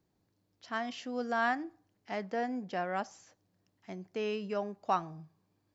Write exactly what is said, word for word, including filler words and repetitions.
Chen Su Lan Adan and Tay Yong Kwang